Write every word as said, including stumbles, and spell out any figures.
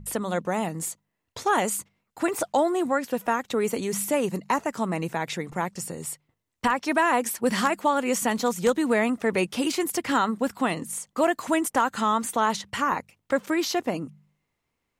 similar brands. Plus, Quince only works with factories that use safe and ethical manufacturing practices. Pack your bags with high-quality essentials you'll be wearing for vacations to come with Quince. Go to quince.com slash pack for free shipping.